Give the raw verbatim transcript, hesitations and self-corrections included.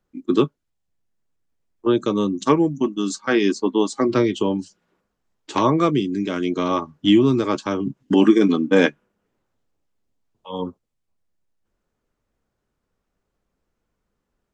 있거든. 그러니까는 젊은 분들 사이에서도 상당히 좀 저항감이 있는 게 아닌가. 이유는 내가 잘 모르겠는데, 어,